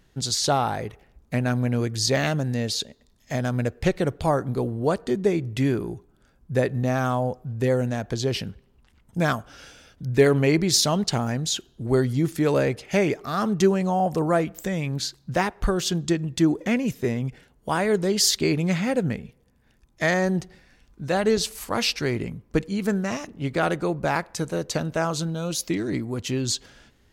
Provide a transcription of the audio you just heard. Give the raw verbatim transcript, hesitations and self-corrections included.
aside, and I'm going to examine this, and I'm going to pick it apart and go, what did they do that now they're in that position? Now, there may be some times where you feel like, hey, I'm doing all the right things. That person didn't do anything. Why are they skating ahead of me? And that is frustrating. But even that, you got to go back to the ten thousand no's theory, which is